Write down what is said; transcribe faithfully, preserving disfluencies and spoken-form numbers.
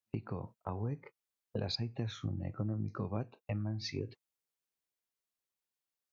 Mediko hauek lasaitasun ekonomiko bat eman zioten.